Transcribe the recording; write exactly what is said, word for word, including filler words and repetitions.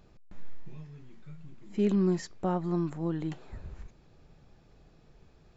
фильмы с павлом волей